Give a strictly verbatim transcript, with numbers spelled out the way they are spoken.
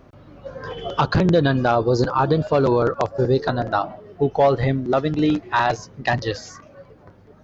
Akhandananda was an ardent follower of Vivekananda, who called him lovingly as Ganges.